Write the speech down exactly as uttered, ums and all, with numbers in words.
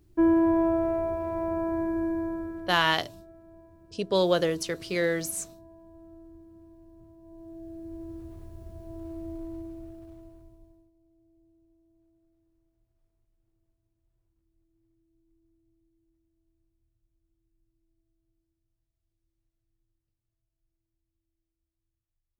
that people, whether it's your peers,